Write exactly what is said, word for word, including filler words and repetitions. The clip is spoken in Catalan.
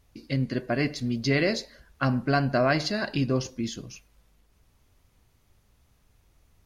Entre parets mitgeres amb planta baixa i dos pisos.